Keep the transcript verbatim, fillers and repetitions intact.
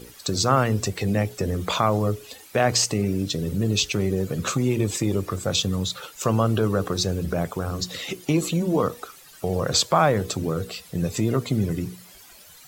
It's designed to connect and empower backstage and administrative and creative theater professionals from underrepresented backgrounds. If you work or aspire to work in the theater community,